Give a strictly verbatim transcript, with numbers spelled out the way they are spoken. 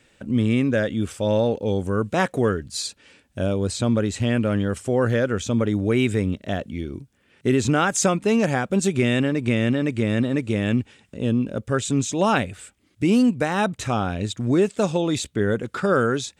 mean that you fall over backwards uh, with somebody's hand on your forehead or somebody waving at you. It is not something that happens again and again and again and again in a person's life. Being baptized with the Holy Spirit occurs